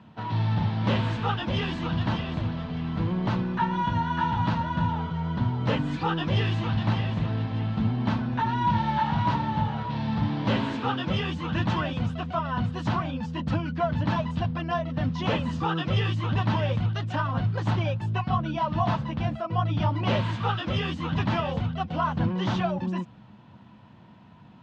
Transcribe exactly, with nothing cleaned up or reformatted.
This is for the music. This is for the music. This is for the music. The dreams, the fans, the screams, the two girls and eight slipping out of them jeans. This is for the music. The grit, the talent, mistakes, the money I lost against the money I missed. This is for the music. The gold, the platinum, the shows.